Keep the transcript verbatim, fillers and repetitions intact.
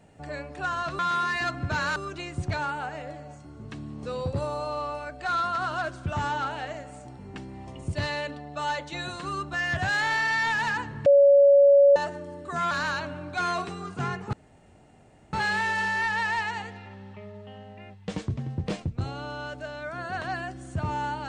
Can cloud about his skies, the war god flies, sent by Jupiter. Death crime goes unheard. Mother Earth sighs.